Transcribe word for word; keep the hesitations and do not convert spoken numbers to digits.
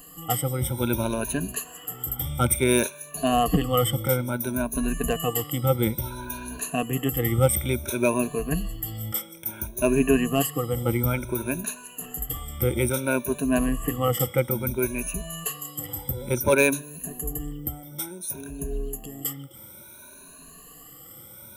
আশা করি সকলে ভালো আছেন। আজকে ফিল্মোরা সফটওয়্যারের মাধ্যমে আপনাদেরকে দেখাবো কিভাবে ভিডিওতে রিভার্স ক্লিপ ব্যবহার করবেন, ভিডিও রিভার্স করবেন বা রিওয়াইন্ড করবেন। তো এই জন্য প্রথমে আমি ফিল্মোরা সফটওয়্যারটা ওপেন করে নিয়েছি। এরপরে